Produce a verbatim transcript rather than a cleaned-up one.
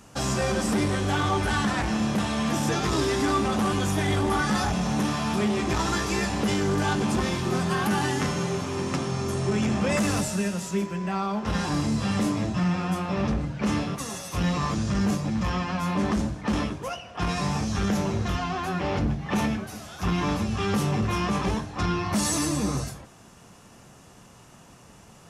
Little sleeping dog.